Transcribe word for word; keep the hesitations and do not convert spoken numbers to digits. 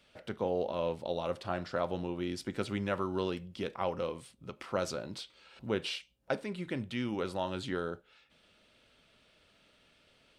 spectacle of a lot of time travel movies because we never really get out of the present, which I think you can do as long as you're